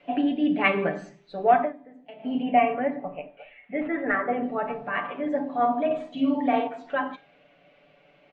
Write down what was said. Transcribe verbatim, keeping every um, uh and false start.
Epididymos. So what is this epididymos? Okay, this is another important part. It is a complex tube-like structure